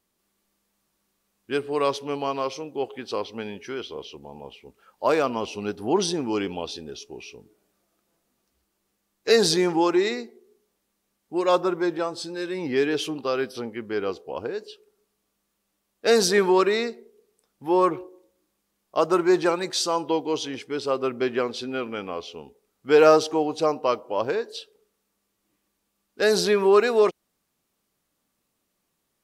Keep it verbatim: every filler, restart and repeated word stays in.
Երբ որ ասում եմ անասուն, կողքից ասում են ինչու ես ասում անասուն։ Այ անասուն, այդ որ զինվորի մասին ես խոսում։ Այն զինվորի, որ ադրբեջանցիներին երեսուն տարի ծնկի բերած պահեց, այն զինվորի, որ Ադրբեջանի քսան տոկոս, ինչպես ադրբեջանցիներն են ասում, վերահսկողության տակ պահեց, այն զինվորի, որ